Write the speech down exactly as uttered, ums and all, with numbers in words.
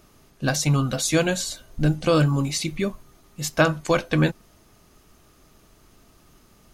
Las inundaciones dentro del municipio están fuertemente